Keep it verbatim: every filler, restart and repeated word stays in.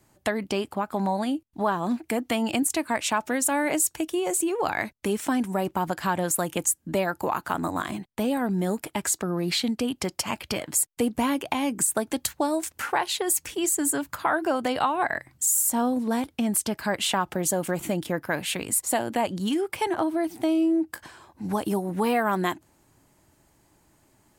Third date guacamole? Well, good thing Instacart shoppers are as picky as you are. They find ripe avocados like it's their guac on the line. They are milk expiration date detectives. They bag eggs like the twelve precious pieces of cargo they are. So let Instacart shoppers overthink your groceries so that you can overthink what you'll wear on that